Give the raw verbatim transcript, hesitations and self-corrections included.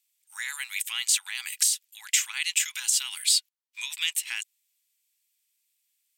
Rare and refined ceramics, or tried and true bestsellers, Movement has